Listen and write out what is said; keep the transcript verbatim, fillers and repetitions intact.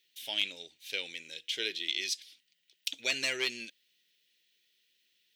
final film in the trilogy is when they're in